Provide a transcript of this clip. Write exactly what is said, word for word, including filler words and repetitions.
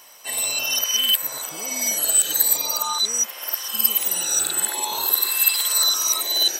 그런 나라들에게 한국적인 대응을 했을 것 같아요.